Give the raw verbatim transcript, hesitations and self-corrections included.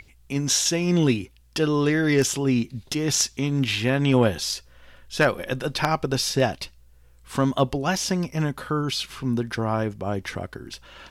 insanely, deliriously disingenuous. So, at the top of the set, from a blessing and a curse from the drive-by truckers.